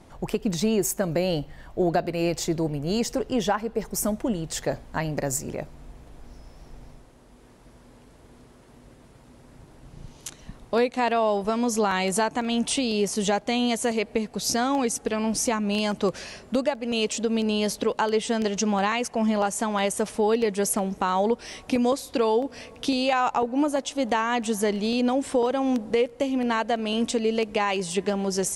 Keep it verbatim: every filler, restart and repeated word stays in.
O que, que diz também o gabinete do ministro e já repercussão política aí em Brasília? Oi, Carol, vamos lá, exatamente isso, já tem essa repercussão, esse pronunciamento do gabinete do ministro Alexandre de Moraes com relação a essa folha de São Paulo, que mostrou que algumas atividades ali não foram determinadamente ali legais, digamos assim.